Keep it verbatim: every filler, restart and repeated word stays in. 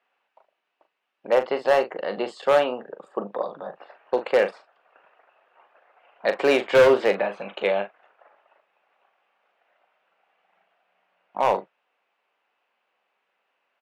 That is like uh, destroying football, but who cares? At least Rose doesn't care. Oh.